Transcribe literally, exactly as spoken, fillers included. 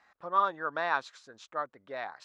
Put on your masks and start the gas.